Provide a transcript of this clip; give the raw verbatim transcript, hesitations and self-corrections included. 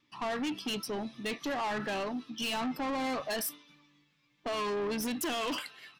Harvey Keitel, Victor Argo, Giancarlo Esposito,